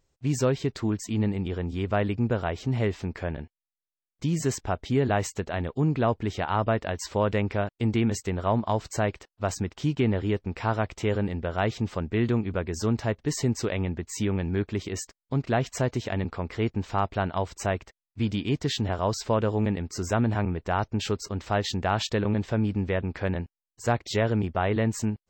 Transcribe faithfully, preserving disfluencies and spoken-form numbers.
wie solche Tools Ihnen in Ihren jeweiligen Bereichen helfen können. Dieses Papier leistet eine unglaubliche Arbeit als Vordenker, indem es den Raum aufzeigt, was mit Key-generierten Charakteren in Bereichen von Bildung über Gesundheit bis hin zu engen Beziehungen möglich ist, und gleichzeitig einen konkreten Fahrplan aufzeigt, wie die ethischen Herausforderungen im Zusammenhang mit Datenschutz und falschen Darstellungen vermieden werden können, sagt Jeremy Beilenson,